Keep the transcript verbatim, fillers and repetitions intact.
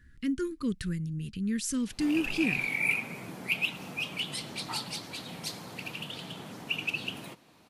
And don't go to any meeting yourself, do you hear?